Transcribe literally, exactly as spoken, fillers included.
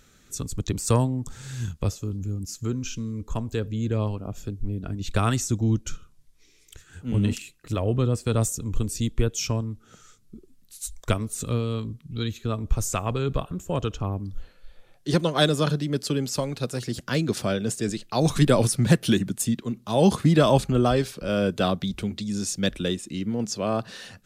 uns mit dem Song, was würden wir uns wünschen, kommt er wieder oder finden wir ihn eigentlich gar nicht so gut? Mhm. Und ich glaube, dass wir das im Prinzip jetzt schon ganz, äh, würde ich sagen, passabel beantwortet haben. Ich habe noch eine Sache, die mir zu dem Song tatsächlich eingefallen ist, der sich auch wieder aufs Medley bezieht und auch wieder auf eine Live-Darbietung dieses Medleys eben. Und zwar